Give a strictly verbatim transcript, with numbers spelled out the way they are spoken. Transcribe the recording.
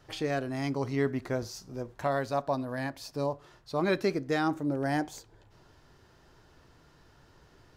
Actually at an angle here because the car is up on the ramp still. So I'm going to take it down from the ramps.